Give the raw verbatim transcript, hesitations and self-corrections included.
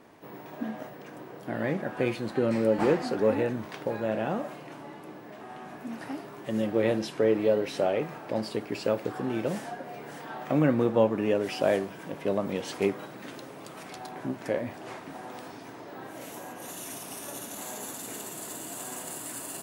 All right, our patient's doing real good, so go ahead and pull that out. Okay. And then go ahead and spray the other side. Don't stick yourself with the needle. I'm going to move over to the other side if you'll let me escape. Okay.